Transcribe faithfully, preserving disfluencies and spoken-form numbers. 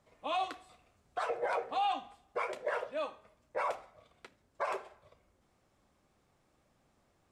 Halt! Halt! Stil!